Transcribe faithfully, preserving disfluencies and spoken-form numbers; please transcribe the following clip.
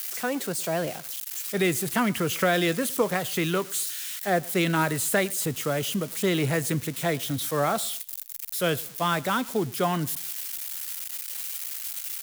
It's coming to Australia. It is. It's coming to Australia. This book actually looks at the United States situation, but clearly has implications for us. So it's by a guy called John